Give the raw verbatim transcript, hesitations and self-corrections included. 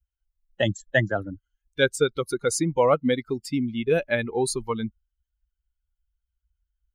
Thanks. Thanks, Alvin. That's uh, Doctor Kasim Bharat, medical team leader and also volunteer